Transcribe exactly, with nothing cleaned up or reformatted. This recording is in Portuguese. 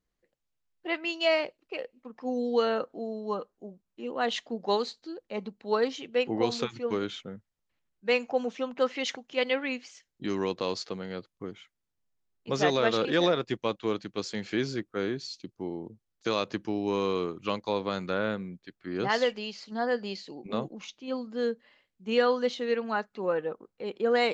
Para mim é. Porque o, uh, o, uh, o. Eu acho que o Ghost é depois, bem O como Ghost o é filme. depois, sim. Bem como o filme que ele fez com o Keanu Reeves. E o Roadhouse também é depois. Mas Exato, ele eu acho era, que ele isso é. era tipo ator, tipo assim, físico, é isso? Tipo, sei lá, tipo uh, Jean-Claude Van Damme, tipo Nada esses? disso, nada disso. Não? O, o estilo de, dele, deixa eu ver um ator. É- Ele é,